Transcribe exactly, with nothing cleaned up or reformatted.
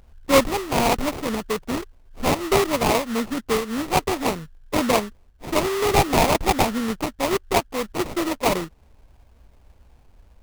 প্রধান মারাঠা সেনাপতি খান্ডেরাও মোহিতে নিহত হন এবং সৈন্যরা মারাঠা বাহিনীকে পরিত্যাগ করতে শুরু করে।